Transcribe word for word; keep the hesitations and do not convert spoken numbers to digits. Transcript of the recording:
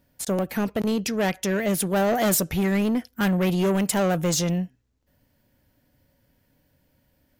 also a company director as well as appearing on radio and television.